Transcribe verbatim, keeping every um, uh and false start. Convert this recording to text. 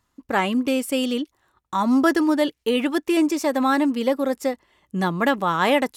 Prime day സെയിലിൽ അമ്പത് മുതൽ എഴുപത്തിയഞ്ച് ശതമാനം വില കുറച്ച് നമ്മടെ വായടച്ചു.